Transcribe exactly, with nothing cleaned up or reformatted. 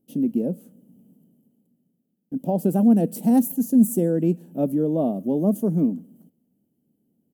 to give. And Paul says, I want to test the sincerity of your love. Well, love for whom?